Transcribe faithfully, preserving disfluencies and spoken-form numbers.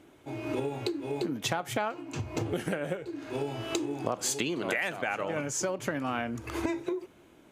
Chop shot? A lot of steam in it. Dance battle. Yeah, a Cell Train line.